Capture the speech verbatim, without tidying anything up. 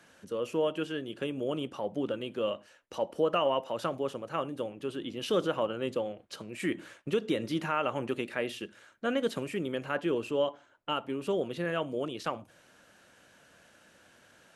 则说就是你可以模拟跑步的那个跑坡道啊、跑上坡什么，它有那种就是已经设置好的那种程序，你就点击它，然后你就可以开始。那那个程序里面它就有说啊，比如说我们现在要模拟上